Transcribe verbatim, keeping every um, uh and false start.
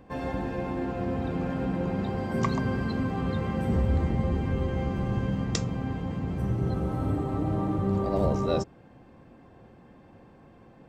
What the hell is this?